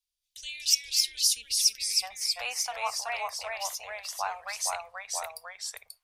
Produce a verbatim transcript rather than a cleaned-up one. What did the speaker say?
Players receive experience based on what racing while racing.